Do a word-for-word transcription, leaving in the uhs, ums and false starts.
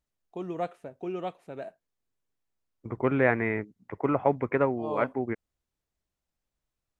كله ركفه كله ركفه بقى. بكل يعني بكل حب كده اه وقلبه بي...